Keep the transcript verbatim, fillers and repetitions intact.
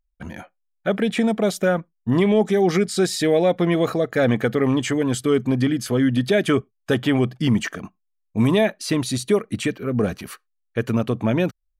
А причина проста. Не мог я ужиться с сиволапыми-вахлаками, которым ничего не стоит наделить свою дитятю таким вот имечком. У меня семь сестер и четверо братьев. Это на тот момент,